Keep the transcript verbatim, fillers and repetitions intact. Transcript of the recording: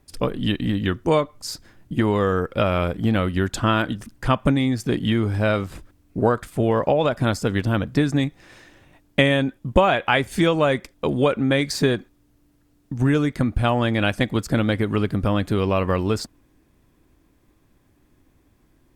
your, your books, your, uh, you know, your time, companies that you have worked for, all that kind of stuff, your time at Disney. And, but I feel like what makes it really compelling, and I think what's going to make it really compelling to a lot of our listeners,